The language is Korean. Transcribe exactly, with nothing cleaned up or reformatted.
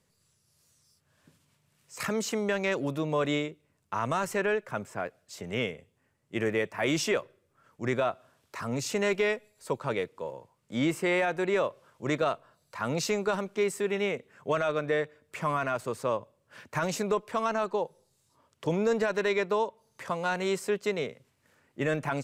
삼십 명의 우두머리 아마새를 감싸시니 이르되 다윗이여 우리가 당신에게 속하겠고 이새의 아들이여 우리가 당신과 함께 있으리니 원하건대 평안하소서. 당신도 평안하고 돕는 자들에게도 평안이 있을지니 이는 당신